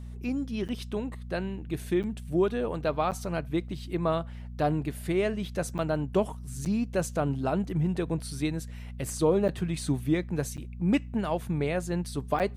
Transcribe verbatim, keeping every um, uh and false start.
in die Richtung dann gefilmt wurde und da war es dann halt wirklich immer dann gefährlich, dass man dann doch sieht, dass dann Land im Hintergrund zu sehen ist. Es soll natürlich so wirken, dass sie mitten auf dem Meer sind, so weit